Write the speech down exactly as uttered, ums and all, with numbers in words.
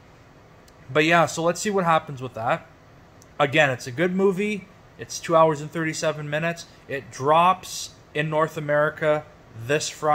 But yeah, so let's see what happens with that. Again, it's a good movie. It's two hours and thirty-seven minutes. It drops in North America this Friday.